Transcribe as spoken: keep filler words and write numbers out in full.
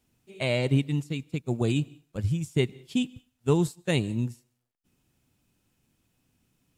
add, he didn't say take away, but he said keep those things